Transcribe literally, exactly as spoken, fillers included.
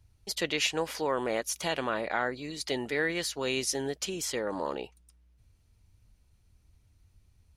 These traditional floor mats tatami are used in various ways in the tea ceremony.